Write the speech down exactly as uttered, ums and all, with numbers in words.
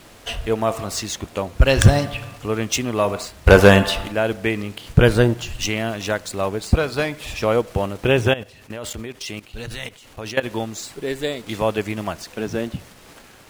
Elmar Francisco Tom. Presente. Florentino Laubers. Presente. Hilário Benink. Presente. Jean Jacques Laubers. Presente. Joel Pona. Presente. Nelson Mirtink. Presente. Rogério Gomes. Presente. E Valdevino Matzke. Presente.